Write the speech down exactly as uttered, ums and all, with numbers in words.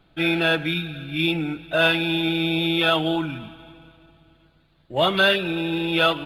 لنبي أن يغل ومن يغل